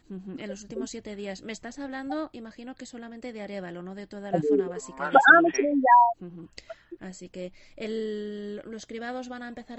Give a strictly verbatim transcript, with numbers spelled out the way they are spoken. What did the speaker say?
Uh-huh. En los últimos siete días. Me estás hablando, imagino que solamente de Arévalo, no de toda la zona básica. Sí. Uh-huh. Así que el, los cribados van a empezar